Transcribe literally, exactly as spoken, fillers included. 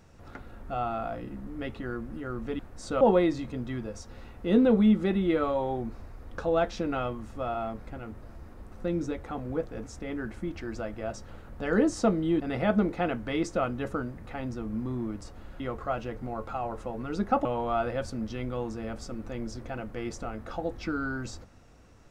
uh, make your, your video. So, a couple ways you can do this. In the WeVideo collection of uh, kind of things that come with it, standard features, I guess, there is some music, and they have them kind of based on different kinds of moods. Video project more powerful, and there's a couple. So, uh, they have some jingles, they have some things kind of based on cultures.